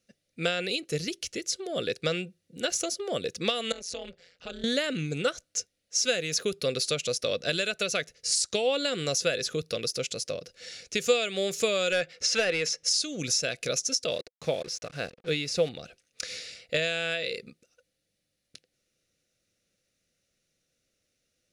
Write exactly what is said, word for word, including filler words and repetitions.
Men inte riktigt som vanligt, men nästan som vanligt. Mannen som har lämnat Sveriges sjuttonde största stad, eller rättare sagt ska lämna Sveriges sjuttonde största stad till förmån för Sveriges solsäkraste stad, Karlstad, här i sommar. Eh,